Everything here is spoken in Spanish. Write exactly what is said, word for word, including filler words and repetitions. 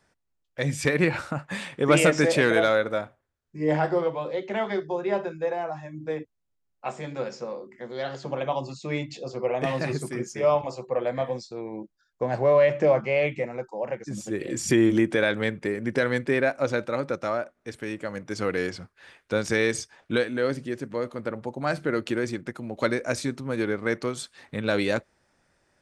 En serio, es Sí, bastante ese, chévere, la verdad. sí, es algo que po- eh, creo que podría atender a la gente haciendo eso, que tuviera su problema con su Switch, o su problema con su Sí, sí. suscripción, o su problema con su con el juego este o aquel que no le corre, que si no sé qué. Sí, sí, literalmente. Literalmente era, o sea, el trabajo trataba específicamente sobre eso. Entonces, lue- luego si quieres te puedo contar un poco más, pero quiero decirte como cuáles han sido tus mayores retos en la vida